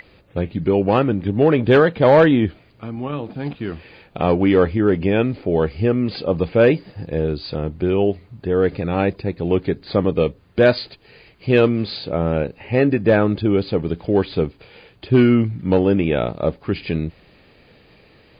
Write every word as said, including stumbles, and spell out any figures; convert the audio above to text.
Thank you, Bill Wyman. Good morning, Derek. How are you? I'm well, thank you. Uh, we are here again for Hymns of the Faith as uh, Bill, Derek, and I take a look at some of the best hymns uh, handed down to us over the course of two millennia of Christian